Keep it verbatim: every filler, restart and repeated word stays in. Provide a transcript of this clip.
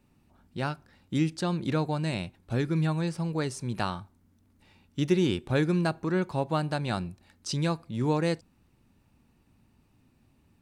약 일 점 일억 원의 벌금형을 선고했습니다. 이들이 벌금 납부를 거부한다면 징역 유 월에